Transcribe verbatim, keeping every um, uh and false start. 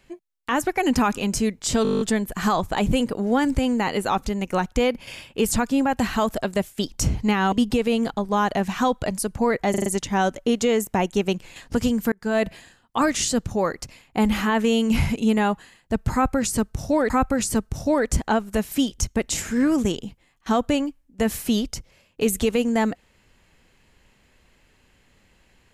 As we're going to talk into children's health, I think one thing that is often neglected is talking about the health of the feet. Now, be giving a lot of help and support as, as a child ages by giving, looking for good arch support and having, you know, the proper support, proper support of the feet. But truly helping the feet is giving them